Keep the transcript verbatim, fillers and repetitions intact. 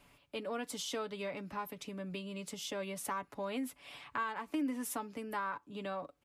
in order to show that you're an imperfect human being, you need to show your sad points. And I think this is something that, you know,